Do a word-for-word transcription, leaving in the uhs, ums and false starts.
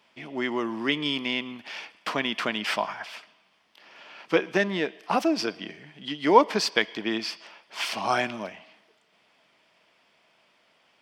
We were ringing in twenty twenty-five. But then you, others of you, your perspective is, finally.